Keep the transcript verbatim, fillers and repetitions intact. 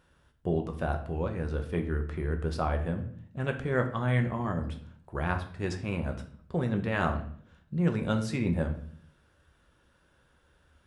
bawled the fat boy as a figure appeared beside him, and a pair of iron arms grasped his hand, pulling him down, nearly unseating him.